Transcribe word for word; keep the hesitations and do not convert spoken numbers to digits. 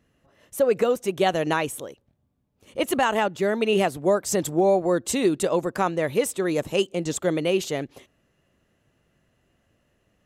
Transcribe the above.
So it goes together nicely. It's about how Germany has worked since World War Two to overcome their history of hate and discrimination